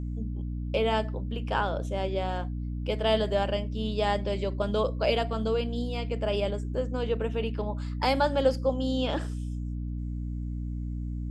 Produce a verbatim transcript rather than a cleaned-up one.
era complicado, o sea, ya que trae los de Barranquilla, entonces yo cuando, era cuando venía que traía los, entonces no, yo preferí como, además me los comía.